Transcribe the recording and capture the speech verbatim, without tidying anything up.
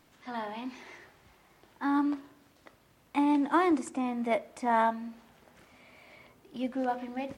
Hello, Anne. Um, and I understand that um, you grew up in Redfern.